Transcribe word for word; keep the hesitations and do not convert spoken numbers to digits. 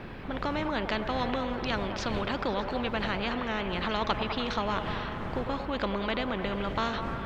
มันก็ไม่เหมือนกันปะวะมึงอย่างสมมติถ้าเกิดว่ากูมีปัญหาที่ทำงานอย่างเงี้ยทะเลาะกับพี่ๆเขาอะกูก็คุยกับมึงไม่ได้เหมือนเดิมแล้วป่ะ